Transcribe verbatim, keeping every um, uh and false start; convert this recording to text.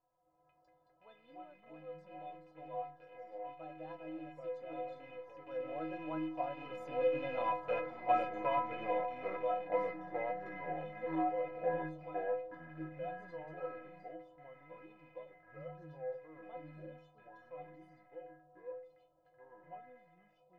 When you are going into multiple offers, by that I mean a situation where more than one party is submitting an offer on a property on a property offer on a property, the best offer, the most money, or even both. Best offer, money usually trumps both. Money usually